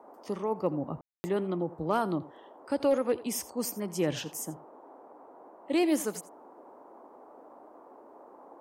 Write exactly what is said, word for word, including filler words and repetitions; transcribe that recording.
строгому определенному плану, которого искусно держится. Ремезов